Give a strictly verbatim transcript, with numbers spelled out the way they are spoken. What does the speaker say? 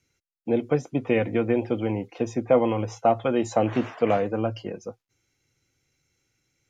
Nel presbiterio, dentro due nicchie, si trovano le statue dei santi titolari della chiesa.